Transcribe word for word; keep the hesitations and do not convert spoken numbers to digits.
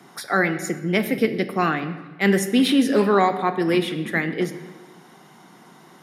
are in significant decline, and the species' overall population trend is